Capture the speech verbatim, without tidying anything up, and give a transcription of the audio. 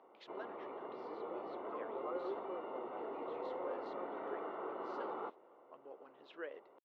Explanatory notices is very useful. It is useful as a drink for oneself on what one has read.